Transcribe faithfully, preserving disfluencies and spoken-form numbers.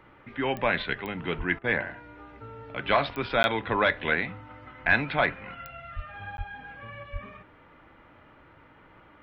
Keep your bicycle in good repair. Adjust the saddle correctly and tighten.